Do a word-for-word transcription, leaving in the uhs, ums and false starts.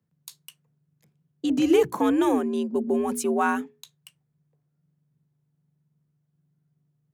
Ìdílé kan náà ni gbogbo wọn ti wá.